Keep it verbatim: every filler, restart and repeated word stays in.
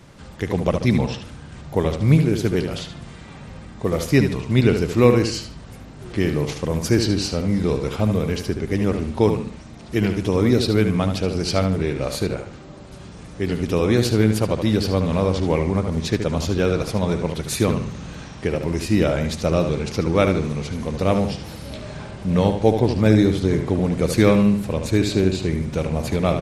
que compartimos con las miles de velas, con las cientos, miles de flores que los franceses han ido dejando en este pequeño rincón, en el que todavía se ven manchas de sangre en la acera, en el que todavía se ven zapatillas abandonadas o alguna camiseta más allá de la zona de protección que la policía ha instalado en este lugar donde nos encontramos. No pocos medios de comunicación franceses e internacionales